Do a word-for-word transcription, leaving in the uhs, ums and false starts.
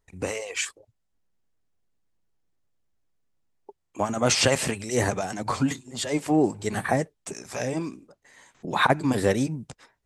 بحبهاش. وانا مش شايف رجليها بقى، انا كل اللي شايفه جناحات، فاهم؟ وحجم غريب.